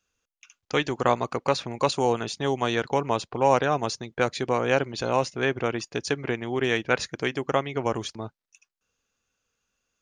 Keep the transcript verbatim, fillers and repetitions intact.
Toidukraam hakkab kasvama kasvuhoones Neumaier kolmas polaarjaamas ning peaks juba järgmise aasta veebruarist detsembrini uurijaid värske toidukraamiga varustama.